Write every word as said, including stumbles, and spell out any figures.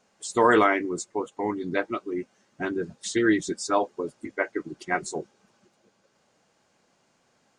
The storyline was postponed indefinitely, and the series itself was effectively cancelled.